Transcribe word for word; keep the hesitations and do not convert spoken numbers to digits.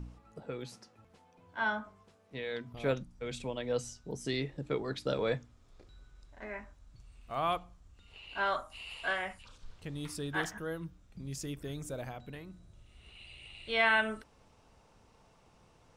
the host. Oh. Here, try to host one, I guess. We'll see if it works that way. Okay. Up. Oh. Uh. Can you see this, uh, Grim? Can you see things that are happening? Yeah, I'm